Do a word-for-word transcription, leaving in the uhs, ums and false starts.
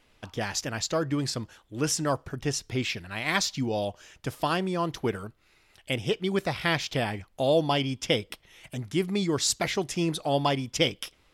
podcast, and I started doing some listener participation. And I asked you all to find me on Twitter and hit me with the hashtag Almighty Take and give me your special teams Almighty Take.